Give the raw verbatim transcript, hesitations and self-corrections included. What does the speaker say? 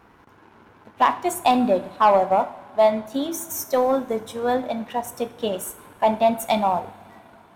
The practice ended, however, when thieves stole the jewel-encrusted case, contents and all.